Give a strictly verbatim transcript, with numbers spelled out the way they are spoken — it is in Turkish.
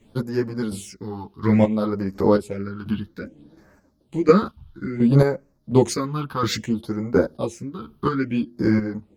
diyebiliriz o romanlarla birlikte, o eserlerle birlikte. Bu da e, yine doksanlar karşı kültüründe aslında öyle bir e,